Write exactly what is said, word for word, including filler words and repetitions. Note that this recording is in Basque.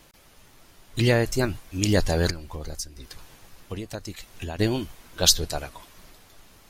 Hilabetean mila eta berrehun kobratzen ditu, horietatik laurehun gastuetarako.